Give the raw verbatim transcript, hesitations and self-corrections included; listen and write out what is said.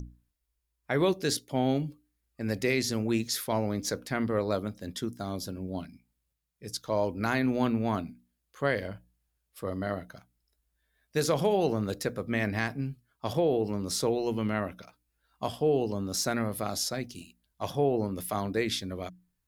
I wrote this poem in the days and weeks following September eleventh in two thousand one. It's called nine one one, Prayer for America. There's a hole in the tip of Manhattan, a hole in the soul of America, a hole in the center of our psyche, a hole in the foundation of our